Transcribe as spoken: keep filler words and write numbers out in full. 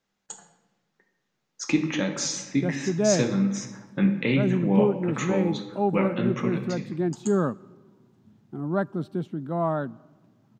Skipjack's sixth, seventh, and eighth war patrols were unproductive. Against Europe and a reckless disregard